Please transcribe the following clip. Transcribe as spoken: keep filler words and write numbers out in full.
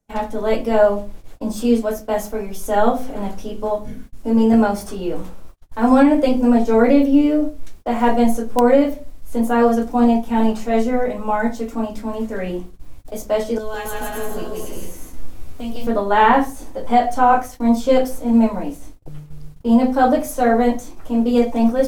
have to let go and choose what's best for yourself and the people who mean the most to you. I wanted to thank the majority of you that have been supportive since I was appointed county treasurer in March of twenty twenty-three, especially the last couple of weeks. Thank you for the laughs, the pep talks, friendships, and memories. Being a public servant can be a thankless